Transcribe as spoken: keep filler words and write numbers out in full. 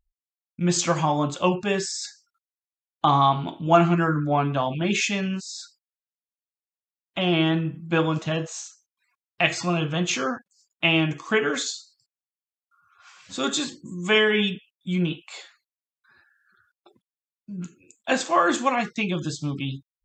Mister Holland's Opus, um, one oh one Dalmatians, and Bill and Ted's Excellent Adventure, and Critters. So it's just very unique. As far as what I think of this movie,